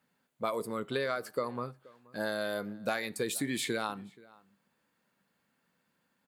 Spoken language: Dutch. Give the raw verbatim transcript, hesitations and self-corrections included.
bij orthomoleculair uitgekomen. Um, daarin twee studies gedaan.